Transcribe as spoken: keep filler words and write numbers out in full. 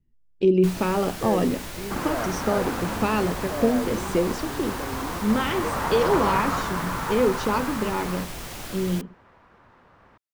Ele fala: olha, o fato histórico fala que aconteceu isso aqui. Mas eu acho, eu, Thiago Braga, em